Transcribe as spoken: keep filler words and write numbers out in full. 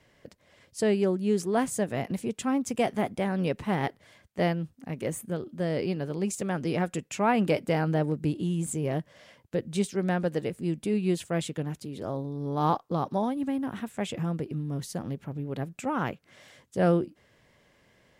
So you'll use less of it. And if you're trying to get that down your pet, then I guess the, the you know, the least amount that you have to try and get down there would be easier. But just remember that if you do use fresh, you're going to have to use a lot, lot more. And you may not have fresh at home, but you most certainly probably would have dry. So